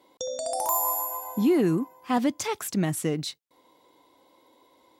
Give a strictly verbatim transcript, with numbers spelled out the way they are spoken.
You have a text message.